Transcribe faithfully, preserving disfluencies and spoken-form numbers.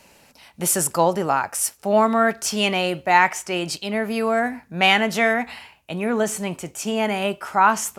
This is Goldilocks, former T N A backstage interviewer, manager, and you're listening to T N A Cross